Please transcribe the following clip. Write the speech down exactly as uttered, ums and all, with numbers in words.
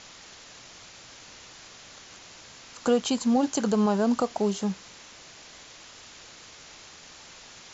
включить мультик домовенка кузю